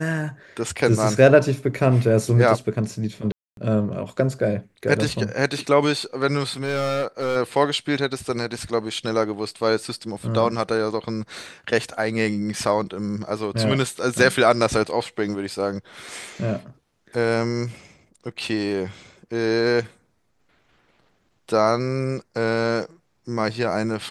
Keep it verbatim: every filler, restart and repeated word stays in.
Das kennt das man. Das ist relativ bekannt. Ja, ist somit ja. das bekannteste Lied von ähm, auch ganz geil. Hätte ich, hätte ich, glaube ich, wenn du es mir äh, vorgespielt hättest, dann hätte ich es, glaube ich, schneller gewusst, weil System of a Down ja. hat da ja doch einen recht eingängigen Sound im, also ja. zumindest also sehr ja. viel anders als Offspring, würde ich sagen. Ja. Ähm, okay. Äh, dann äh, mal hier eine